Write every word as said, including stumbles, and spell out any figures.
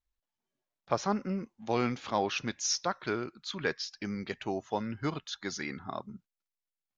Passanten wollen Frau Schmitz’ Dackel zuletzt im Ghetto von Hürth gesehen haben.